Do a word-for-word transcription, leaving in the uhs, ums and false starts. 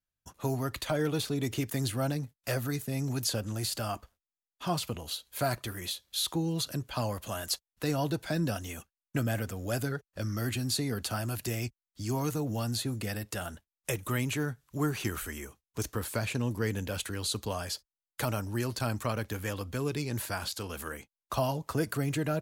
who work tirelessly to keep things running, everything would suddenly stop. Hospitals, factories, schools, and power plants, they all depend on you. No matter the weather, emergency, or time of day, you're the ones who get it done. At Grainger, we're here for you with professional-grade industrial supplies. Count on real-time product availability and fast delivery. Call, click Grainger dot